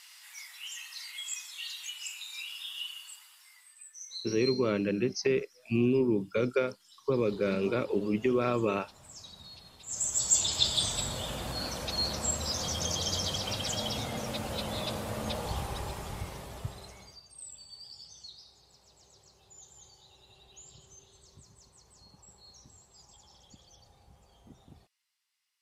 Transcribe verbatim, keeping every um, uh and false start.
y'u Rwanda ndetse n'urugaga rw'abaganga uburyo baba